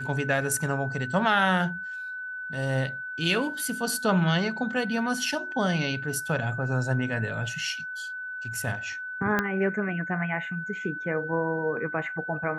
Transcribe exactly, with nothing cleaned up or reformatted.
convidadas que não vão querer tomar. É, eu, se fosse tua mãe, eu compraria umas champanhe aí pra estourar com as amigas dela. Acho chique. O que que você acha? Ai, eu também, eu também acho muito chique. Eu vou, eu acho que vou comprar